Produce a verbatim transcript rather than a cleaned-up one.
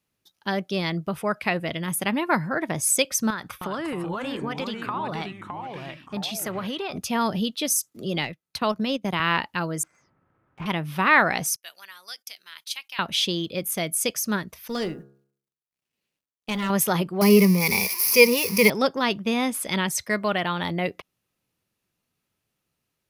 again before COVID, and I said, I've never heard of a six month flu. What do you, what did he call it? And she said, well, he didn't tell, he just, you know, told me that I, I was, had a virus. But when I looked at my checkout sheet, it said six month flu. And I was like, wait a minute, did he, did it look like this? And I scribbled it on a notepad.